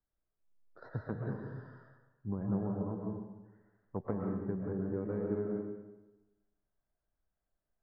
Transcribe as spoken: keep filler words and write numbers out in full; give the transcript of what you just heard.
Bueno, bueno, no pendiente, pues yo le, yo